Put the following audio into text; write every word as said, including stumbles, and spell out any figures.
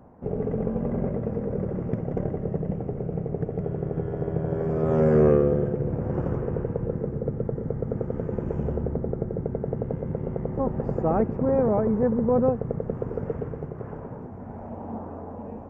Fuck's sakes, where are you, everybody?